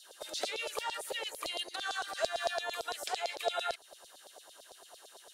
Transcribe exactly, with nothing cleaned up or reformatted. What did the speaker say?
Jesus is enough, my Savior.